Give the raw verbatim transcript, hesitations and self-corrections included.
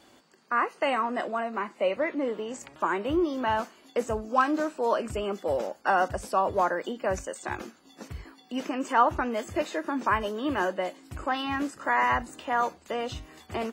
I found that one of my favorite movies, Finding Nemo, is a wonderful example of a saltwater ecosystem. You can tell from this picture from Finding Nemo that clams, crabs, kelp, fish, and